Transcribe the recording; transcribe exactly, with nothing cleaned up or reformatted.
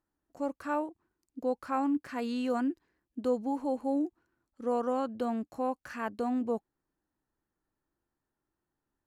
खरखाव गखावनखायियन दबोहहौ ररदंखखादंबक।